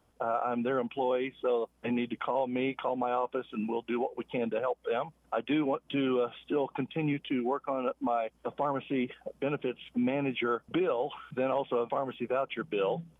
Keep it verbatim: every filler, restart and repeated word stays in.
Uh, I'm their employee, so they need to call me, call my office, and we'll do what we can to help them. I do want to uh, still continue to work on my pharmacy benefits manager bill, then also a pharmacy voucher bill.